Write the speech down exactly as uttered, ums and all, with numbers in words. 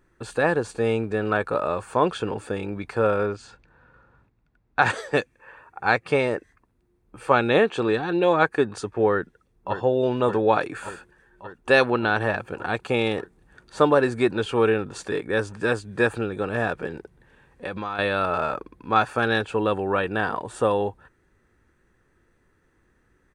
a status thing than like a, a functional thing, because I I can't financially. I know I couldn't support a whole nother wife. That would not happen. I can't. Somebody's getting the short end of the stick. That's that's definitely going to happen at my uh my financial level right now. So